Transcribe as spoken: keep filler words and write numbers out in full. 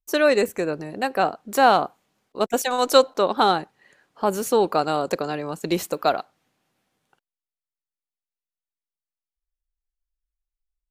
白いですけどね。なんか、じゃあ、私もちょっと、はい、外そうかなとかなります、リストから。